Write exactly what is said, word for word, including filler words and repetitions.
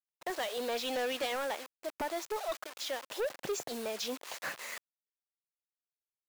That's like imaginary, then everyone like, but there's no awkward teacher. Can you please imagine?